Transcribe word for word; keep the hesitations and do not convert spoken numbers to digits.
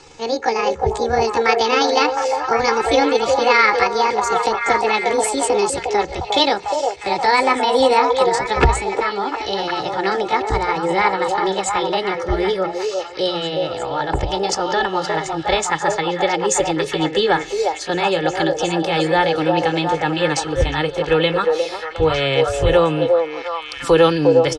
agrícola del cultivo del tomate en Aila o una moción dirigida a paliar los efectos de la crisis en el sector pesquero. Pero todas las medidas que nosotros presentamos eh, económicas para ayudar a las familias aguileñas, como digo, eh, o a los pequeños autónomos, a las empresas a salir de la crisis, que en definitiva son ellos los que nos tienen que ayudar económicamente también a solucionar este problema, pues fueron, fueron